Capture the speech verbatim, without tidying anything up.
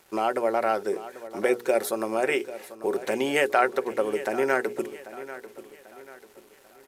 நாடு வளராது. அம்பேத்கர் சொன்ன மாதிரி ஒரு தனியே தாழ்த்தப்பட்ட ஒரு தனி நாடு